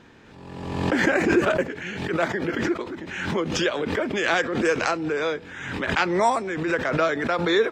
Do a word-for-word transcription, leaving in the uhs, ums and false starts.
Cái đang được một triệu một cân thì ai có tiền ăn đấy ơi. Mẹ ăn ngon thì bây giờ cả đời người ta bế